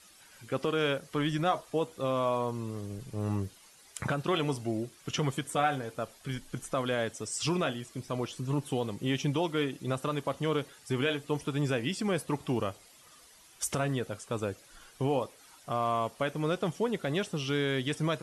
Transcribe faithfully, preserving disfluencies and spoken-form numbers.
которая проведена под э, контролем СБУ, причем официально это представляется, с журналистским самоучеством, информационным. И очень долго иностранные партнеры заявляли в том, что это независимая структура в стране, так сказать. Вот. Поэтому на этом фоне, конечно же, если мы